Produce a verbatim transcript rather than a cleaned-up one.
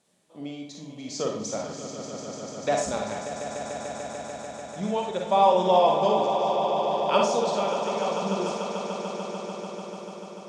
me to be circumcised. That's not happening. You want me to follow the law of Moses? I'm still trying to figure out who this